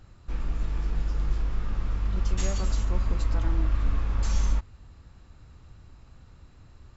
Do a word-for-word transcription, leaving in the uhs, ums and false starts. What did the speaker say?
для тебя как с плохой стороны